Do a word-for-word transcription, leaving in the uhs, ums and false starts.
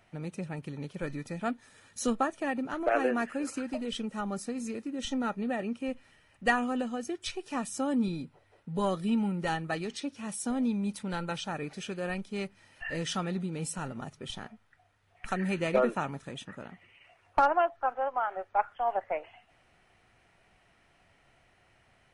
برنامه تهران کلینیک رادیو تهران صحبت کردیم، اما پیامک‌های زیادی داشتیم، تماس‌های زیادی داشتیم مبنی بر این که در حال حاضر چه کسانی باقی موندن و یا چه کسانی میتونن و شرایطشو دارن که شامل بیمه سلامت بشن. خانم حیدری بفرمایید، خواهش میکنم. سلام از خانم مهندس، وقت شما بخیر.